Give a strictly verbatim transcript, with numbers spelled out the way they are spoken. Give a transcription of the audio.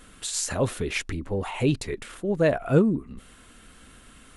Selfish people hate it for their own